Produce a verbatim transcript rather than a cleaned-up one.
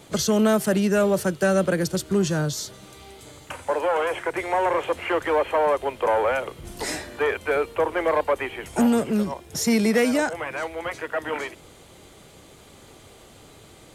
Persona ferida o afectada per aquestes pluges? Perdó, és que tinc mala recepció aquí a la sala de control, eh? De, de, torni'm a repetir, sisplau. No, no. Sí, li deia... Un moment, eh? Un moment que canvio el línia.